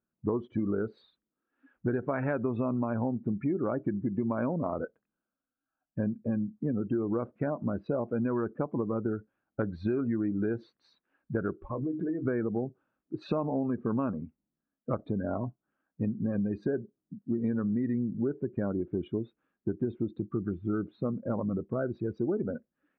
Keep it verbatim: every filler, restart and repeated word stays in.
those two lists. But if I had those on my home computer, I could, could do my own audit and, and, you know, do a rough count myself. And there were a couple of other auxiliary lists that are publicly available, some only for money up to now. And, and they said in a meeting with the county officials that this was to preserve some element of privacy. I said, wait a minute.